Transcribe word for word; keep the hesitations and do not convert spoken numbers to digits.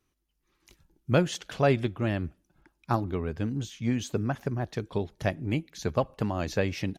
Most cladogram algorithms use the mathematical techniques of optimization